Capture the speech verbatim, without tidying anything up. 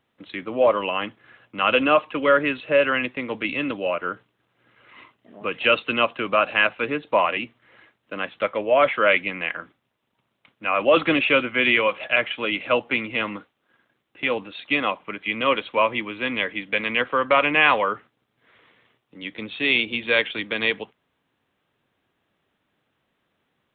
You can see the water line. Not enough to where his head or anything will be in the water, but just enough to about half of his body. Then I stuck a wash rag in there. Now I was going to show the video of actually helping him peel the skin off, but if you notice, while he was in there, he's been in there for about an hour, and you can see he's actually been able